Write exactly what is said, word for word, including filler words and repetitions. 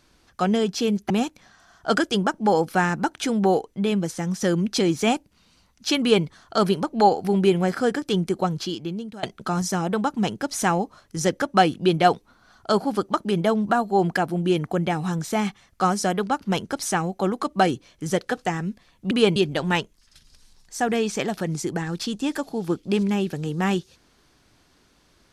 có nơi trên tám mét. Ở các tỉnh Bắc Bộ và Bắc Trung Bộ, đêm và sáng sớm trời rét. Trên biển, ở vịnh Bắc Bộ, vùng biển ngoài khơi các tỉnh từ Quảng Trị đến Ninh Thuận có gió Đông Bắc mạnh cấp sáu, giật cấp bảy, biển động. Ở khu vực Bắc Biển Đông bao gồm cả vùng biển quần đảo Hoàng Sa có gió Đông Bắc mạnh cấp sáu, có lúc cấp bảy, giật cấp tám, biển biển động mạnh. Sau đây sẽ là phần dự báo chi tiết các khu vực đêm nay và ngày mai.